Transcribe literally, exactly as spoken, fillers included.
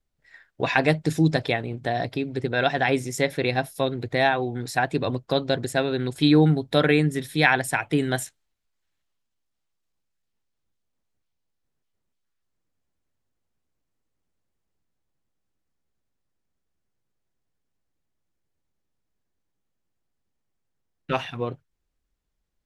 وحاجات تفوتك. يعني انت اكيد بتبقى الواحد عايز يسافر يهاف فن بتاع، وساعات يبقى متقدر بسبب انه في يوم مضطر ينزل فيه على ساعتين مثلا. صح برضه.